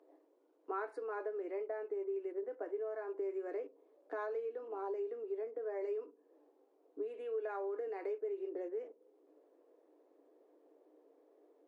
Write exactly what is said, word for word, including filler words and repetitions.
March மாதம் இரண்டாம் தேதியிலிருந்து பதினோராம் தேதி வரை காலையிலும் மாலையிலும் இரண்டு வேளையும் வீதி உலாவோடு நடைபெறுகின்றது.